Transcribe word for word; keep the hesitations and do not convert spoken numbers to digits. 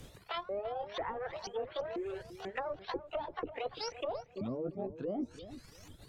Note tres.